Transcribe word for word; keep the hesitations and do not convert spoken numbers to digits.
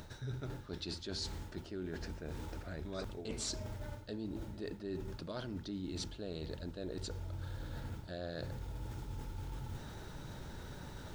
which is just peculiar to the, the pipe. Well, it's, I mean, the, the the bottom D is played, and then it's uh,